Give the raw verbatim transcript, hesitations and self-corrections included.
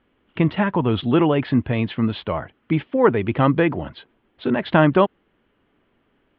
can tackle those little aches and pains from the start, before they become big ones. So next time, don't